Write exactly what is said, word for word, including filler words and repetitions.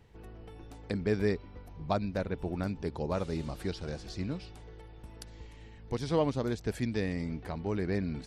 en vez de banda repugnante, cobarde y mafiosa de asesinos? Pues eso vamos a ver este fin de en Cambole Ben.